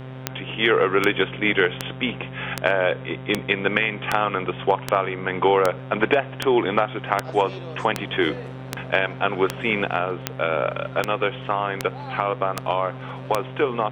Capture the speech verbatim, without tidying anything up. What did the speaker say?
to hear a religious leader speak uh, in, in the main town in the Swat Valley, Mangora, and the death toll in that attack was twenty-two, um, and was seen as uh, another sign that the Taliban are, while still not